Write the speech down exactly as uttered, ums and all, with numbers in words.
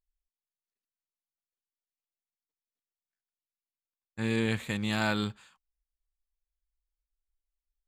Eh, genial.